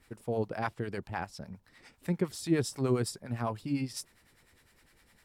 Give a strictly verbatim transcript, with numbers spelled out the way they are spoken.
fold after their passing. Think of C S Lewis and how he